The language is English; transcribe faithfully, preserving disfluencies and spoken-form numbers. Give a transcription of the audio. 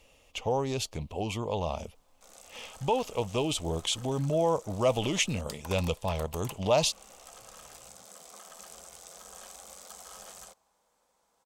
notorious composer alive. Both of those works were more revolutionary than the Firebird, less